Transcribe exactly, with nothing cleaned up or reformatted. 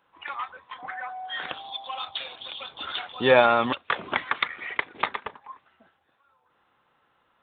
Yeah. I'm